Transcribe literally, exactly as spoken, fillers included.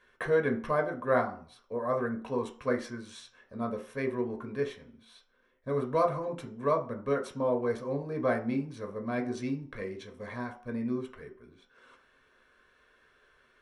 occurred in private grounds or other enclosed places and under favorable conditions, and was brought home to Grubb and Bert Smallways only by means of the magazine page of the halfpenny newspapers.